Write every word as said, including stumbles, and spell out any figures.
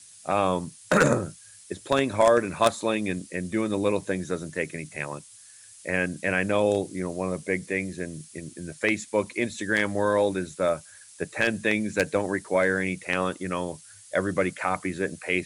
um, is playing hard and hustling and, and doing the little things doesn't take any talent. And and I know, you know, one of the big things in, in, in the Facebook, Instagram world is the the ten things that don't require any talent. You know, everybody copies it and pastes